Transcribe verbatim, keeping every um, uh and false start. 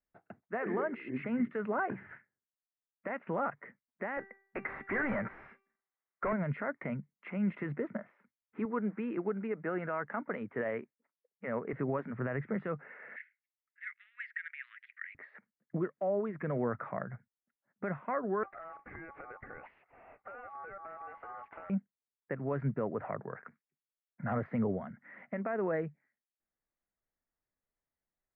That lunch changed his life. That's luck. That experience going on Shark Tank changed his business. He wouldn't be, it wouldn't be a billion dollar company today, you know, if it wasn't for that experience. So there are always going to be lucky breaks. We're always going to work hard. But hard work that wasn't built with hard work. Not a single one. And by the way,